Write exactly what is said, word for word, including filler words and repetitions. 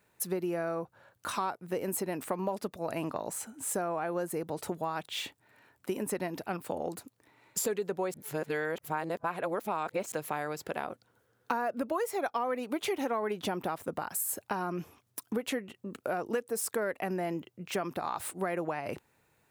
This video caught the incident from multiple angles, so I was able to watch the incident unfold. So did the boys further find it bad, or I guess the fire was put out? Uh, the boys had already, Richard had already jumped off the bus. Um, Richard uh, lit the skirt and then jumped off right away.